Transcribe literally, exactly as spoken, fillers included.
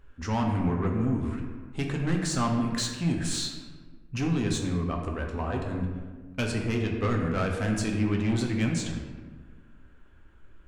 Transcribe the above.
drawn him were removed. He could make some excuse. Julius knew about the red light, and as he hated Bernard, I fancied he would use it against him.